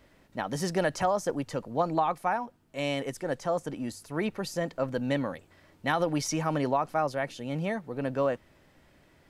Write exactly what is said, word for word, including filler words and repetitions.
Now this is going to tell us that we took one log file, and it's going to tell us that it used three percent of the memory. Now that we see how many log files are actually in here, we're going to go